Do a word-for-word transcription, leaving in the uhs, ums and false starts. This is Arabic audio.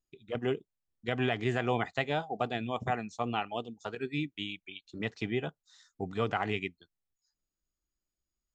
جاب له جاب له الاجهزه اللي هو محتاجها، وبدا ان هو فعلا يصنع المواد المخدره دي ب- بكميات كبيره وبجوده عاليه جدا.